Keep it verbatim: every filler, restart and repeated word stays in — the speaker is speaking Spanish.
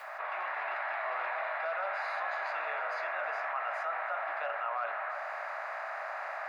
turístico de Tilcara son sus celebraciones de Semana Santa y Carnaval.